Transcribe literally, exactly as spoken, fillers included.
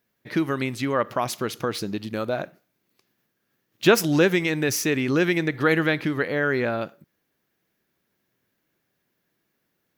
Vancouver means you are a prosperous person. Did you know that? Just living in this city, living in the greater Vancouver area,